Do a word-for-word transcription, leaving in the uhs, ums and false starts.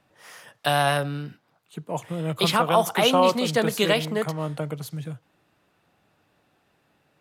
Ähm, ich habe auch nur in der Konferenz Ich habe auch eigentlich nicht damit gerechnet. Kann man, danke, das Micha.